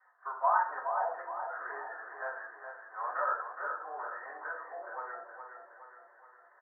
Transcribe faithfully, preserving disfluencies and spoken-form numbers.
For by him all things were created in heaven and on earth, visible and invisible, whether